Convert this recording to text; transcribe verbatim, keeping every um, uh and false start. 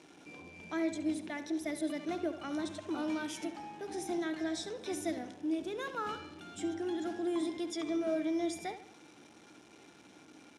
Ayrıca bu yüzükten kimseye söz etmek yok. Anlaştık mı? Anlaştık. Yoksa senin arkadaşlarını keserim. Neden ama? Çünkü müdür okula yüzük getirdiğimi öğrenirse